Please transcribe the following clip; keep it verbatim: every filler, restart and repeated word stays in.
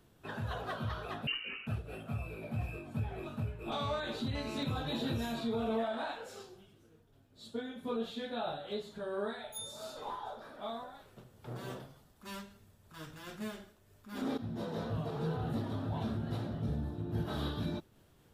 Alright, she didn't see my mission, now she wonder where I'm at. Spoonful of sugar is correct. Alright.